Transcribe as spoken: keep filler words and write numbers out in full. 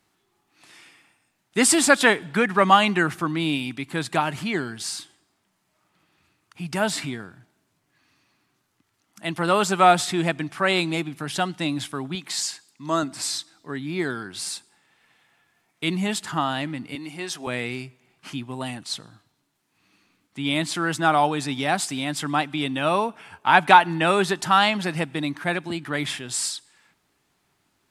This is such a good reminder for me because God hears. He does hear. And for those of us who have been praying maybe for some things for weeks, months, or years, in His time and in His way, He will answer. The answer is not always a yes. The answer might be a no. I've gotten no's at times that have been incredibly gracious.